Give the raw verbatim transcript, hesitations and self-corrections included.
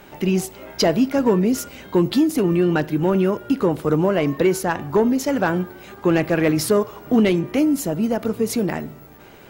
Actriz Chavica Gómez, con quien se unió en matrimonio y conformó la empresa Gómez Albán, con la que realizó una intensa vida profesional.